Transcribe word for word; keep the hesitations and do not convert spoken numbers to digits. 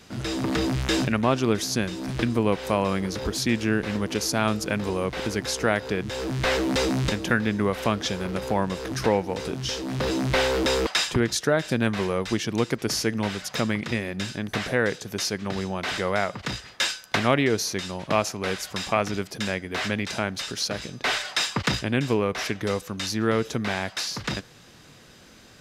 In a modular synth, envelope following is a procedure in which a sound's envelope is extracted and turned into a function in the form of control voltage. To extract an envelope, we should look at the signal that's coming in and compare it to the signal we want to go out. An audio signal oscillates from positive to negative many times per second. An envelope should go from zero to max